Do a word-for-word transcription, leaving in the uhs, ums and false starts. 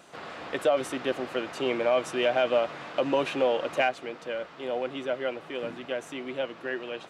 it's obviously different for the team, and obviously I have a emotional attachment to, you know, when he's out here on the field. As you guys see, we have a great relationship.